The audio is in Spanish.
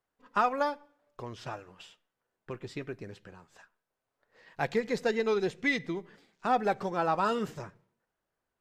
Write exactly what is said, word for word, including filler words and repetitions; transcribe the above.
habla con salmos, porque siempre tiene esperanza. Aquel que está lleno del Espíritu habla con alabanza,